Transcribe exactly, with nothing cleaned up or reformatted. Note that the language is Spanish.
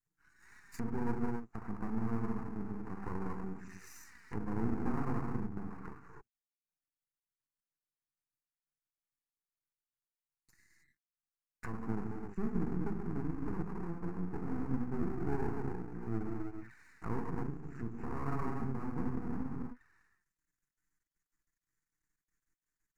siempre acompañado